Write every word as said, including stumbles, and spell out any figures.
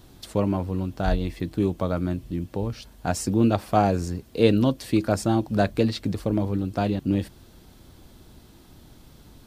de forma voluntária, efetue o pagamento do imposto. A segunda fase é notificação daqueles que de forma voluntária não efetuam